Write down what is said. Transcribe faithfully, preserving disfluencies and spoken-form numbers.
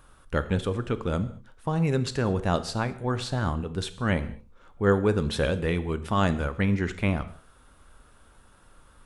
Darkness overtook them, finding them still without sight or sound of the spring, where Witham said they would find the Rangers' camp.